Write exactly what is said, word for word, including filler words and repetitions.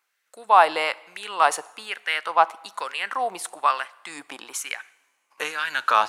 Kuvailee, millaiset piirteet ovat ikonien ruumiskuvalle tyypillisiä. Ei ainakaan